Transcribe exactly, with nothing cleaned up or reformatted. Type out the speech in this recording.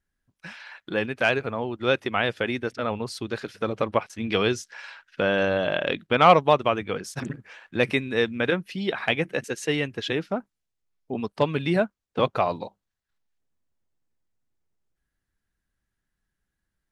لان انت عارف انا هو دلوقتي معايا فريده سنه ونص وداخل في ثلاث اربع سنين جواز، فبنعرف بعض بعد الجواز. لكن ما دام في حاجات اساسيه انت شايفها ومطمن ليها، توكل على الله.